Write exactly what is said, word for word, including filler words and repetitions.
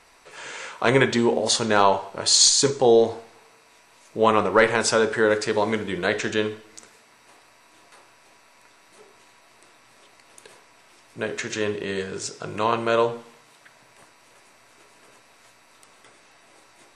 I'm going to do also now a simple one on the right hand side of the periodic table. I'm going to do nitrogen. Nitrogen is a nonmetal.